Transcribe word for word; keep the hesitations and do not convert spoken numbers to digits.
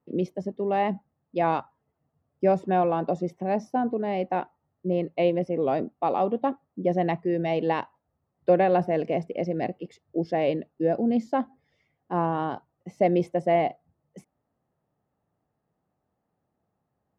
mistä se tulee. Ja jos me ollaan tosi stressaantuneita, niin ei me silloin palauduta. Ja se näkyy meillä todella selkeästi esimerkiksi usein yöunissa. Se, mistä se